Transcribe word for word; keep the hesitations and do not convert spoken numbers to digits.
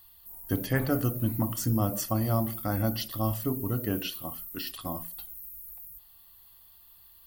Der Täter wird mit maximal zwei Jahren Freiheitsstrafe oder Geldstrafe bestraft.